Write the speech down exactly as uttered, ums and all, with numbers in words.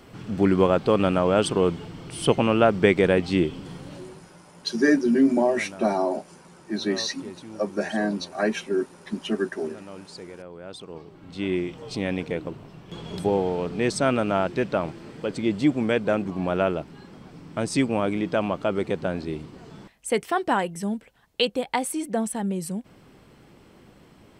bolibagatɔ nana o y'a sɔrɔ sokɔnɔla bɛɛ kɛra ji ye. Today, the new marsh style is a seat of the Hans Eisler Conservatory. Bon, ne san nana tɛ tan parce que ji kun bɛ dan dugumala la. An si kun hakili t'a ma k'a bɛ kɛ tan ze. Cette femme, par exemple, était assise dans sa maison.